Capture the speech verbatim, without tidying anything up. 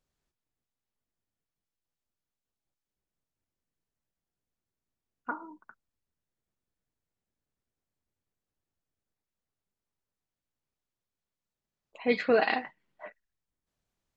好，猜出来。